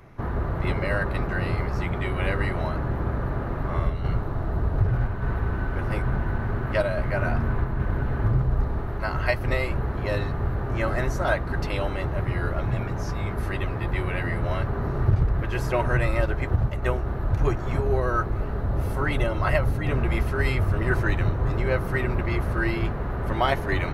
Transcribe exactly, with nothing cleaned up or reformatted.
the American dream is you can do whatever you want. Um, I think you gotta gotta not hyphenate. You gotta, you know, and it's not a curtailment of your amendments, you freedom to do whatever you want, but just don't hurt any other people, and don't put your freedom. I have freedom to be free from your freedom, and you have freedom to be free from my freedom.